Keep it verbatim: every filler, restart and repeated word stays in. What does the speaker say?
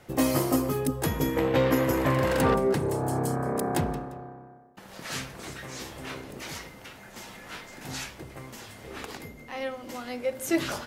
I don't want to get too close.